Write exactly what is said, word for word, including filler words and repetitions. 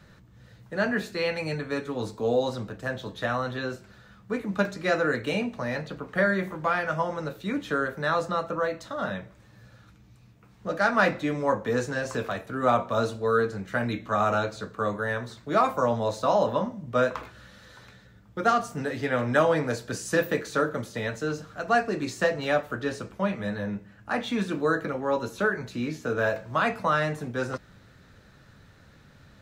In understanding individuals' goals and potential challenges, we can put together a game plan to prepare you for buying a home in the future if now's not the right time. Look, I might do more business if I threw out buzzwords and trendy products or programs. We offer almost all of them, but without you know, knowing the specific circumstances, I'd likely be setting you up for disappointment, and I choose to work in a world of certainty so that my clients and business